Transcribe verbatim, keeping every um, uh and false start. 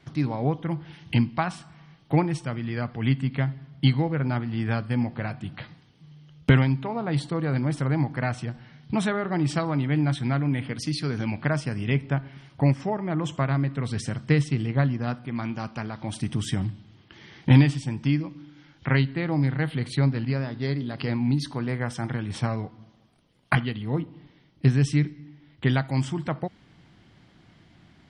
partido a otro en paz, con estabilidad política y gobernabilidad democrática. Pero en toda la historia de nuestra democracia no se había organizado a nivel nacional un ejercicio de democracia directa conforme a los parámetros de certeza y legalidad que mandata la Constitución. En ese sentido, reitero mi reflexión del día de ayer y la que mis colegas han realizado ayer y hoy, es decir, que la consulta